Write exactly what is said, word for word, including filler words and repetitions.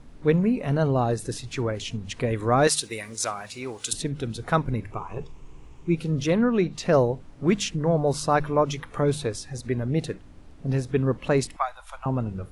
When we analyze the situation which gave rise to the anxiety or to symptoms accompanied by it, we can generally tell which normal psychologic process has been omitted and has been replaced by the phenomenon of